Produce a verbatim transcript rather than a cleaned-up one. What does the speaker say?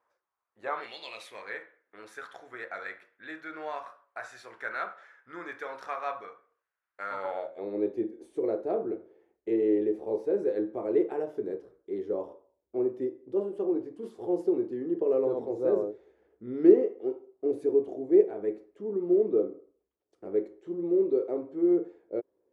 il y a un moment dans la soirée, on s'est retrouvés avec les deux noirs assis sur le canapé. Nous, on était entre arabes. Euh... Euh, on était sur la table et les françaises, elles parlaient à la fenêtre. Et genre, on était dans une soirée, on était tous français, on était unis par la langue française. Ça, ouais. Mais on, on s'est retrouvés avec tout le monde, avec tout le monde un peu... Euh,